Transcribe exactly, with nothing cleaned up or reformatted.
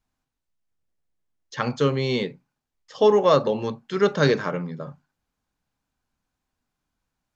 장점이 서로가 너무 뚜렷하게 다릅니다.